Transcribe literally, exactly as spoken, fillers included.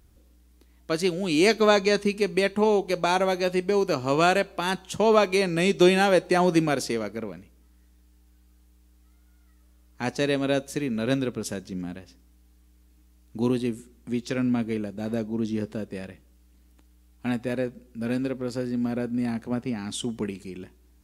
પછી હું એક વાગ્યાથી કે બેઠો કે બાર વાગ્યાથી બેવું તો સવારે પાંચ છ વાગે નહીં ધોઈને આવે ત્યાં સુધી મારે સેવા કરવાની. આચાર્ય મહારાજ શ્રી નરેન્દ્ર પ્રસાદજી મહારાજ ગુરુજી વિચરણમાં ગયેલા, દાદા ગુરુજી હતા ત્યારે, અને ત્યારે નરેન્દ્ર પ્રસાદજી મહારાજની આંખમાંથી આંસુ પડી ગયેલા.